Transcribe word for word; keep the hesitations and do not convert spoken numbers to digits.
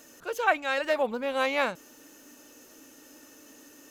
ก็ใช่ไงแล้วจะให้ผมทำยังไงอะ